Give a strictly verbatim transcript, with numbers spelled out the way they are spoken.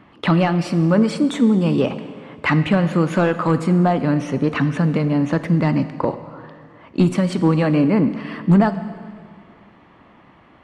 경향신문 신춘문예에 단편소설 거짓말 연습이 당선되면서 등단했고 이천십오 년에는 문학